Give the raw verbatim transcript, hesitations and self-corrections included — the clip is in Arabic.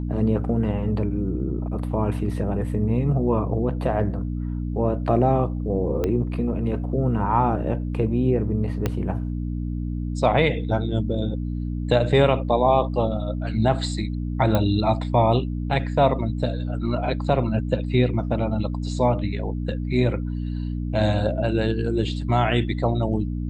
أن يكون عند الأطفال في صغر سنهم هو هو التعلم. والطلاق يمكن أن يكون عائق كبير بالنسبة له. صحيح، لأن ب- تأثير الطلاق آه، النفسي على الأطفال أكثر من تأ- أكثر من التأثير مثلا الاقتصادي أو التأثير آه، ال- الاجتماعي، بكونه